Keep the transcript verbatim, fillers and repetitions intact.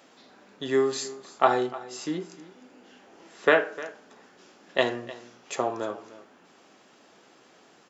Youth I C, Fab and Chomel.